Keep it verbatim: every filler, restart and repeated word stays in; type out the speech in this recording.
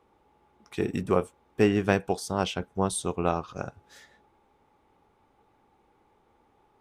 qu'ils doivent payer vingt pour cent à chaque mois sur leur... euh,